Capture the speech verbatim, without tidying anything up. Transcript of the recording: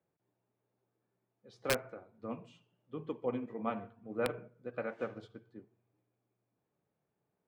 Es tracta, doncs, d'un topònim romànic modern de caràcter descriptiu.